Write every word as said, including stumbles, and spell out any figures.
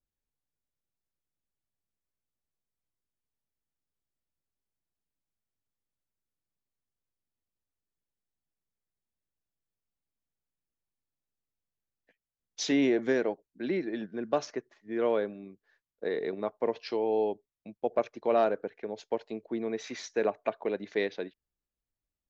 Sì, è vero. Lì il- nel basket ti dirò è un, è un approccio un po' particolare perché è uno sport in cui non esiste l'attacco e la difesa.